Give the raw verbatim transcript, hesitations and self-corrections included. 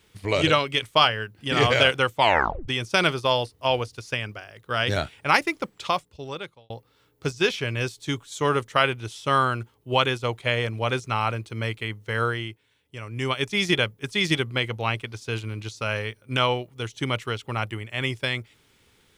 Flooded. You don't get fired. You know, yeah. they're they're fired. The incentive is all, always to sandbag, right? Yeah. And I think the tough political position is to sort of try to discern what is okay and what is not, and to make a very, you know, new. It's easy to it's easy to make a blanket decision and just say, no, there's too much risk. We're not doing anything.